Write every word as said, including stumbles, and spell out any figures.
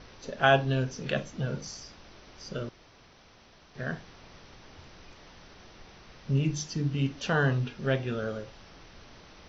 to add notes and get notes. So here needs to be turned regularly.